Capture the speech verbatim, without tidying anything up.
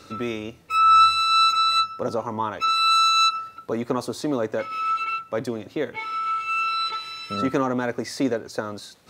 B, but as a harmonic. But you can also simulate that by doing it here. Mm. So you can automatically see that it sounds